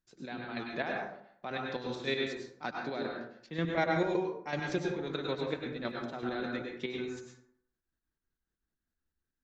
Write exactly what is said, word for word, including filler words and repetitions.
la maldad para entonces actuar. Sin embargo, a mí se me ocurre otra cosa que tendríamos que hablar de qué es